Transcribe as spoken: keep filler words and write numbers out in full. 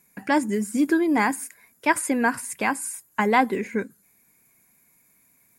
la place de Žydrūnas Karčemarskas à la de jeu.